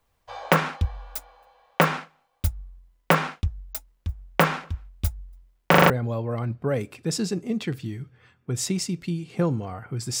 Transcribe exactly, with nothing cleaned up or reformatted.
While we're on break, this is an interview with C C P Hilmar, who is the